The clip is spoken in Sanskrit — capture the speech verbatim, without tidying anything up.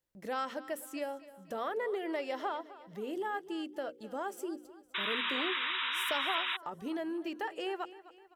ग्राहकस्य दाननिर्णयः वेलातीत इवासीत्, परन्तु सः अभिनन्दित एव।